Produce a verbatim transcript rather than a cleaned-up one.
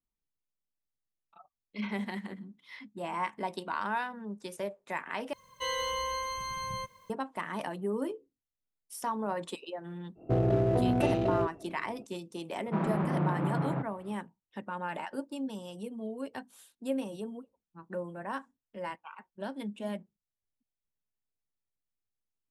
Dạ, là chị bỏ chị sẽ trải cái cái bắp cải ở dưới, xong rồi chị ừm, chị cái thịt bò chị rải chị chị để lên trên. Cái thịt bò nhớ ướp rồi nha, thịt bò mà đã ướp với mè với muối ơ, với mè với muối ngọt đường rồi đó là đã lớp lên trên.